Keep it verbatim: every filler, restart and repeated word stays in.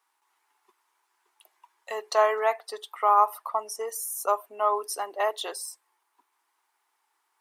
A directed graph consists of nodes and edges.